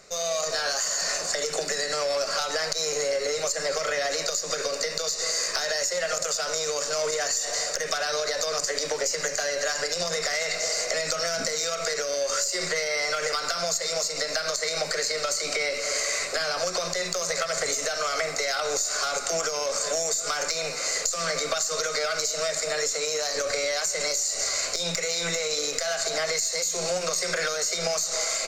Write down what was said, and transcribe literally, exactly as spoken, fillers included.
Oh, nada, feliz cumple de nuevo a Blanqui, le, le dimos el mejor regalito, súper contentos. Agradecer a nuestros amigos, novias, preparador y a todo nuestro equipo que siempre está detrás. Venimos de caer en el torneo anterior, pero siempre nos levantamos, seguimos intentando, seguimos creciendo, así que nada, muy contentos. Déjame felicitar nuevamente a Agus, a Arturo, Gus, Martín, son un equipazo, creo que van diecinueve finales seguidas, lo que hacen es increíble y cada final es, es un mundo, siempre lo decimos.